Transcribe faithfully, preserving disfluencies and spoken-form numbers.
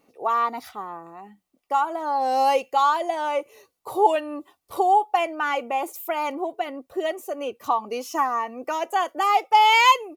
ว่านะคะ ก็เลย ก็เลย คุณผู้เป็น my best friend ผู้เป็นเพื่อนสนิทของดิฉัน ก็จะได้เป็น